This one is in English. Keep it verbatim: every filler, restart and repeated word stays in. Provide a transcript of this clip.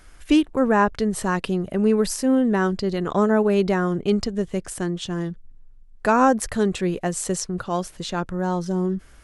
Feet were wrapped in sacking, and we were soon mounted and on our way down into the thick sunshine. God's country, as Sisson calls the Chaparral Zone.